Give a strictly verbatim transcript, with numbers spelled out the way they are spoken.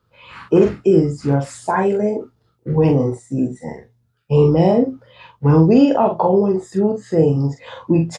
It is your silent winning season. Amen. When we are going through things, we